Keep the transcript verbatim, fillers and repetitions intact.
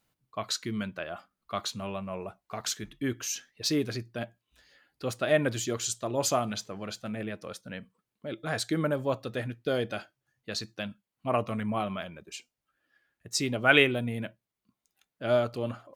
kaksikymmentä ja kaksi nolla nolla kaksikymmentäyksi. Ja siitä sitten tuosta ennätysjuoksusta Lausannesta vuodesta neljätoista, niin lähes kymmenen vuotta tehnyt töitä ja sitten maratonin maailmanennätys. Et siinä välillä niin ää, tuon